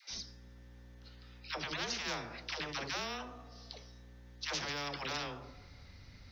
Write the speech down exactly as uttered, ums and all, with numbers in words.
La primera ciudad que le embarcaban se fue a un lado.